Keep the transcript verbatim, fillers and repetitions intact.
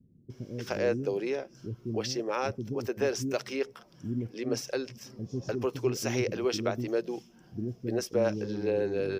لقاءات دورية واجتماعات وتدارس دقيق لمسألة البروتوكول الصحي الواجب اعتماده بالنسبة